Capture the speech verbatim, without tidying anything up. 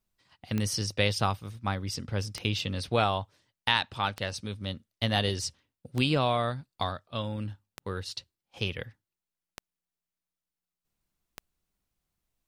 and this is based off of my recent presentation as well at Podcast Movement, and that is, we are our own worst hater.